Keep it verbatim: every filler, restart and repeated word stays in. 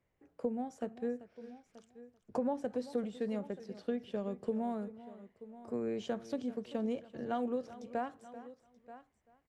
comment ça peut, comment ça peut se solutionner en fait ce truc, genre euh, comment, euh, que- j'ai l'impression qu'il faut qu'il y en ait l'un ou l'autre qui parte.